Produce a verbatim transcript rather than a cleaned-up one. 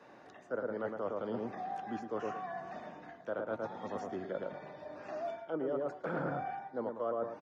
szeretné megtartani biztos terepet az asztéket. Emiatt nem akar